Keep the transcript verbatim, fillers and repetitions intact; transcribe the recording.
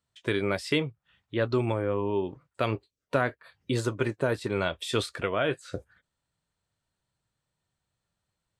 четыре на семь, я думаю, там так изобретательно все скрывается.